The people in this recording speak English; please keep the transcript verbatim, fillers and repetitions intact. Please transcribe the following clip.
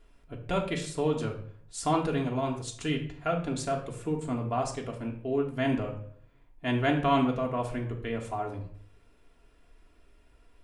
A Turkish soldier sauntering along the street helped himself to fruit from the basket of an old vendor and went on without offering to pay a farthing.